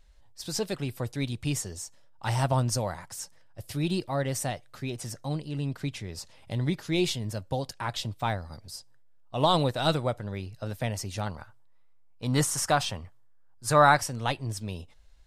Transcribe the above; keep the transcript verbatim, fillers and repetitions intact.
Specifically for three D pieces, I have on Zorax, a three D artist that creates his own alien creatures and recreations of bolt-action firearms, along with other weaponry of the fantasy genre. In this discussion, Zorax enlightens me